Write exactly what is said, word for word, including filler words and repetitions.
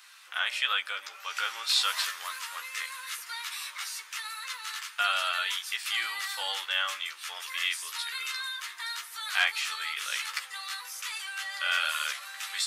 I actually like Gunmo, but Gunmo sucks at one one thing. Uh, if you fall down, you won't be able to actually like uh